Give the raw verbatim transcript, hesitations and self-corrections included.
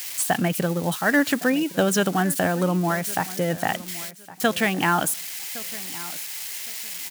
that make it a little harder to breathe. Those are the ones that are a little more effective at filtering out